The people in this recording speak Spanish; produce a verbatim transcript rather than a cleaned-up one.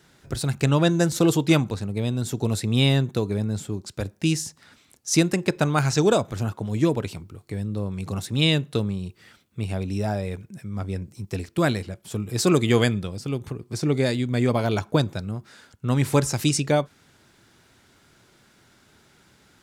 Personas que no venden solo su tiempo, sino que venden su conocimiento, que venden su expertise, sienten que están más asegurados. Personas como yo, por ejemplo, que vendo mi conocimiento, mi, mis habilidades más bien intelectuales. Eso es lo que yo vendo, eso es lo, eso es lo que me ayuda a pagar las cuentas, ¿no? No mi fuerza física.